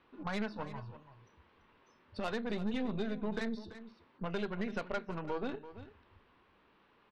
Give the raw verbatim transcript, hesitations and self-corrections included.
Minus one ஆகும். So அதே மாதிரி இங்கேயும் வந்து டூ டைம்ஸ் மல்டிப்ளை பண்ணி சப்ட்ராக்ட் பண்ணும்போது